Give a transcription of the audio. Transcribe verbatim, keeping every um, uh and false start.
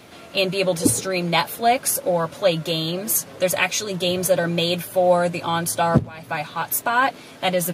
and be able to stream Netflix or play games. There's actually games that are made for the OnStar Wi-Fi hotspot that is